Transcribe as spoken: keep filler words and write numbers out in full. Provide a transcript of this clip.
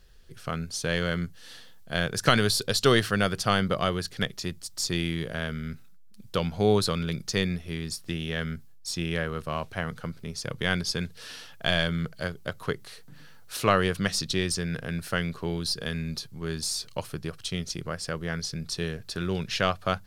fun. So um, uh, it's kind of a, a story for another time, but I was connected to um, Dom Hawes on LinkedIn, who's the um, C E O of our parent company, Selby Anderson. Um, a, a quick flurry of messages and, and phone calls, and was offered the opportunity by Selby Anderson to to launch Sharper.